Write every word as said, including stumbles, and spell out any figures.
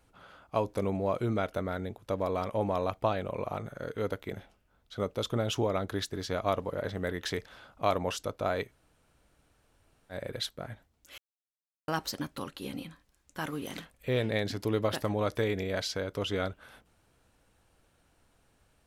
auttanut mua ymmärtämään niin kuin tavallaan omalla painollaan jotakin, sanottaisiko näin suoraan kristillisiä arvoja, esimerkiksi armosta tai edespäin. Lapsena Tolkienin tarujen? En, en. Se tuli vasta mulla teini-iässä ja tosiaan